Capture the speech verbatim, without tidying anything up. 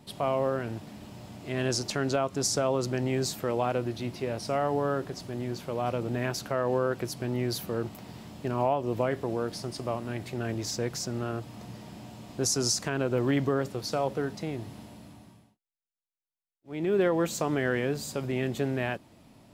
horsepower, and and as it turns out, this cell has been used for a lot of the G T S R work. It's been used for a lot of the NASCAR work. It's been used for, you know, all of the Viper work since about nineteen ninety-six, and uh, this is kind of the rebirth of Cell thirteen. We knew there were some areas of the engine that